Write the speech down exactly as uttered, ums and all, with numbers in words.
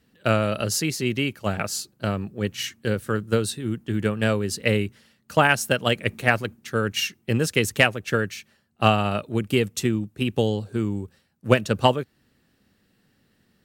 uh, a C C D class, um, which uh, for those who, who don't know is a class that like a Catholic church, in this case a Catholic church, uh, would give to people who went to public